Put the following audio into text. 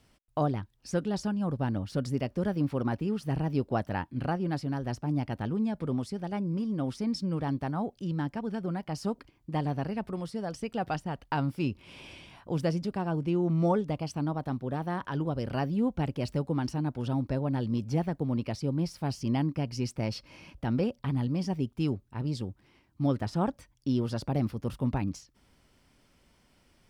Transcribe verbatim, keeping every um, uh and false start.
Hola, soc la Sònia Urbano, sotsdirectora d'informatius de Ràdio quatre, Ràdio Nacional d'Espanya a Catalunya, promoció de l'any mil nou-cents noranta-nou, i m'acabo de donar que soc de la darrera promoció del segle passat. En fi, us desitjo que gaudiu molt d'aquesta nova temporada a l'U A B Ràdio perquè esteu començant a posar un peu en el mitjà de comunicació més fascinant que existeix. També en el més addictiu, aviso. Molta sort i us esperem, futurs companys.